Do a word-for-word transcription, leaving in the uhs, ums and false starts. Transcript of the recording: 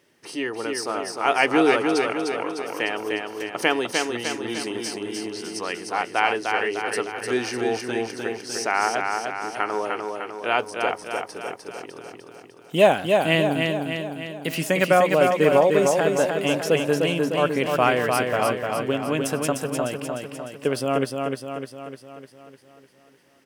Here, when it's, uh, I, I really like this metaphor. It's a family, a family, family, family losing its leaves. It's like that. That is very. It's a visual thing. It's sad. Kind of like it adds depth to that to that feeling. Yeah, yeah, and, and, and, and if you think if about you think like about, they've like, always they've had that angst. Like the name Arcade Fire is about. When Wynn said something like, there was an artist, an artist, an artist, an artist, an artist, an artist.